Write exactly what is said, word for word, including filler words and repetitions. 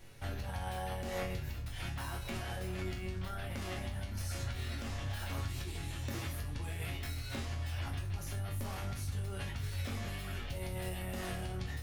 Alive, I'll carry it in my hands. I'll keep it away. I'll make myself understood in the end.